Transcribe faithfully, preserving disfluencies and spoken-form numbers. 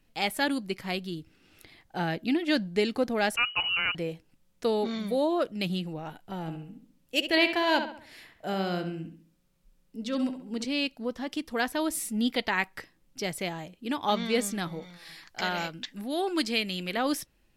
ऐसा रूप दिखाएगी यू नो जो दिल को थोड़ा सा दे, तो वो नहीं हुआ। एक तरह का जो मुझे एक वो था कि थोड़ा सा वो स्नीक अटैक जैसे आए, यू नो ऑब्वियस ना हो, वो मुझे नहीं मिला। उस